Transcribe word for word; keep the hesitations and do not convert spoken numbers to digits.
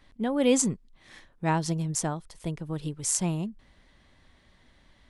No, it isn't, rousing himself to think of what he was saying.